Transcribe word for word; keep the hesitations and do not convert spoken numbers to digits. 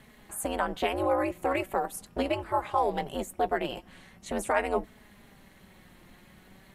Seen on January thirty-first, leaving her home in East Liberty. She was driving a